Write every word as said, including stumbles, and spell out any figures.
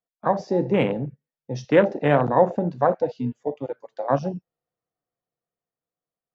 Außerdem erstellt er laufend weiterhin Fotoreportagen.